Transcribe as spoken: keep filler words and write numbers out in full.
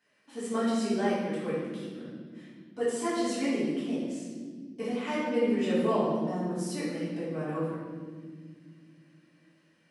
"As much as you like," retorted the keeper. "But such is really the case. If it hadn't been for Gevrol, the man would certainly have been run over."